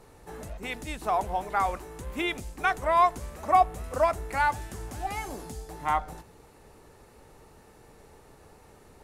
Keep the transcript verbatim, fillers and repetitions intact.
ทีมที่สองของเราทีมนักร้องครบรถครับครับ